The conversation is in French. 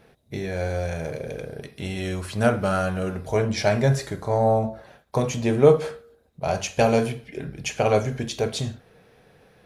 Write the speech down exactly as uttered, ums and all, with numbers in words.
Et, euh, et au final, ben, le, le problème du Sharingan, c'est que quand, quand tu développes, bah, tu perds la vue, tu perds la vue petit à petit.